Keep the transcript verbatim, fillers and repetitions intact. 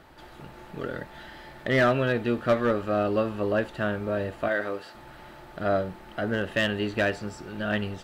whatever. Anyhow, I'm going to do a cover of uh, Love of a Lifetime by Firehouse. Uh, I've been a fan of these guys since the nineties.